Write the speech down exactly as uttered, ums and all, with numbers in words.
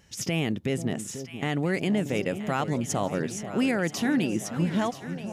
Stand Business. And we're innovative problem solvers. We are attorneys who help